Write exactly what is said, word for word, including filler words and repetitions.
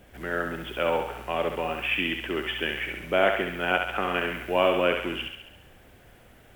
Merriman's elk, Audubon sheep to extinction. Back in that time, wildlife was